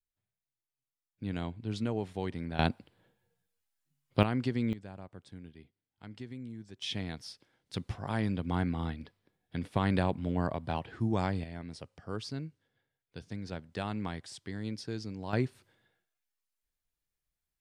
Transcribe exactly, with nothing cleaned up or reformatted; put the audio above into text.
You know, there's no avoiding that. But I'm giving you that opportunity. I'm giving you the chance to pry into my mind and find out more about who I am as a person, the things I've done, my experiences in life.